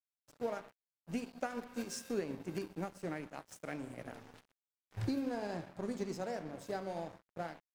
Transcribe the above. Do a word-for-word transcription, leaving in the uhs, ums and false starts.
scuola di tanti studenti di nazionalità straniera. In provincia di Salerno siamo tra